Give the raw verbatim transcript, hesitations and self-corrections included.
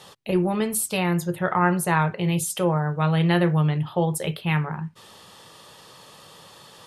A woman stands with her arms out in a store while another woman holds a camera.